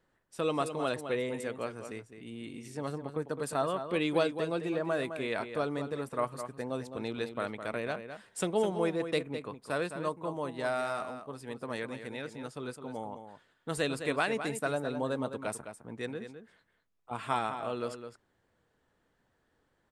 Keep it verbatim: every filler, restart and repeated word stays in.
Solo más como la experiencia o cosas así. Y, y sí se me hace un poquito pesado, pero igual tengo el dilema de que actualmente los trabajos que tengo disponibles para mi carrera son como muy de técnico, ¿sabes? No como ya un conocimiento mayor de ingeniero, sino solo es como, no sé, los que van y te instalan el módem a tu casa, ¿me entiendes? Ajá, o los